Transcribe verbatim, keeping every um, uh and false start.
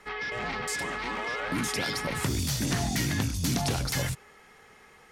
We tax for free. We tax for